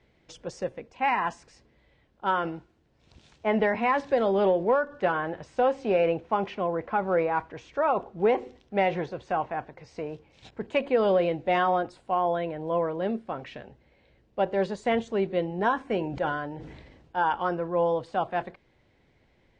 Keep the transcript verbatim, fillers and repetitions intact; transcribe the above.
specific tasks. Um, and there has been a little work done associating functional recovery after stroke with measures of self-efficacy, particularly in balance, falling, and lower limb function. But there's essentially been nothing done uh, on the role of self-efficacy